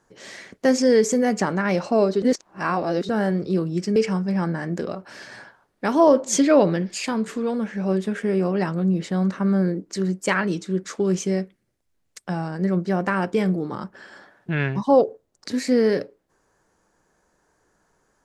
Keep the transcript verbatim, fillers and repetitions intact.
但是现在长大以后，就这小孩啊，我就算友谊真非常非常难得。然后其实我们上初中的时候，就是有两个女生，她们就是家里就是出了一些呃那种比较大的变故嘛。然嗯后就是